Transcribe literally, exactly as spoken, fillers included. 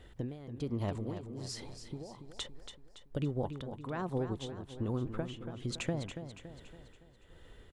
The man didn't have wings. He walked. But he walked on the gravel, which left no impression of his tread.